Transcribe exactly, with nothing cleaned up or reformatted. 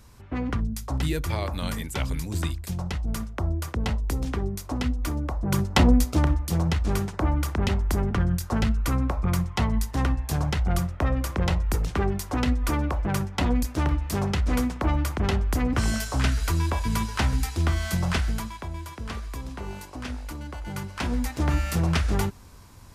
Ihr Partner in Sachen Musik.